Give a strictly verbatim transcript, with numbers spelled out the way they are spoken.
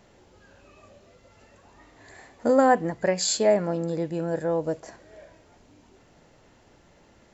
ладно прощай мой нелюбимый робот